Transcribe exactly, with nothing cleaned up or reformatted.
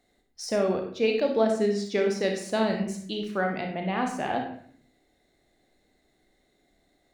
So Jacob blesses Joseph's sons, Ephraim and Manasseh.